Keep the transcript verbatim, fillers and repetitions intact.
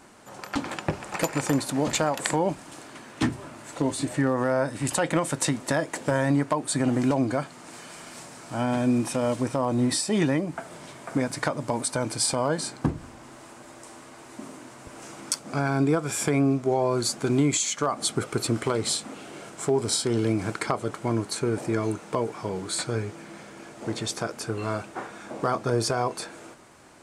A couple of things to watch out for. Of course, if you're uh, if you've taken off a teak deck, then your bolts are going to be longer. And uh, with our new sealing, we had to cut the bolts down to size. And the other thing was the new struts we've put in place for the sealing had covered one or two of the old bolt holes, so we just had to uh, route those out